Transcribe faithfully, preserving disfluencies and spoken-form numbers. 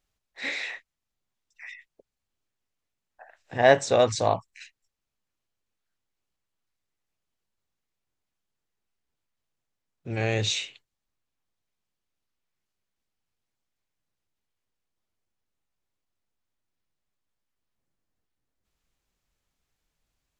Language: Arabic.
هات سؤال صعب. ماشي.